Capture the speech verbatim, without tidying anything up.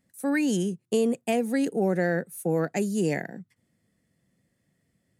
free in every order for a year.